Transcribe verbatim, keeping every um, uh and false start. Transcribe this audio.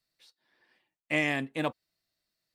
And in a